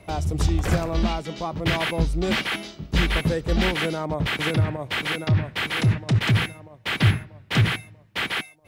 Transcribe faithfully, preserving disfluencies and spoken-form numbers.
Last time she's telling lies and popping all those myths. Keep her faking moves and I'm a, and I'm a, and I'm a, and I'm a.